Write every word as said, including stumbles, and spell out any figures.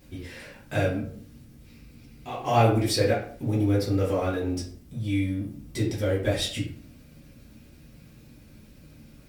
Um, I would have said that when you went on Love Island, you did the very best you